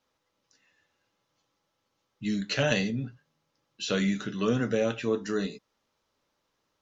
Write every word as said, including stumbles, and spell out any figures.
You came so you could learn about your dream.